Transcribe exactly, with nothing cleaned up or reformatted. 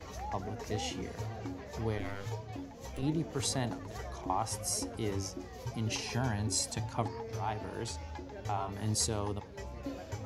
public this year, where eighty percent of their costs is insurance to cover drivers. Um, and so the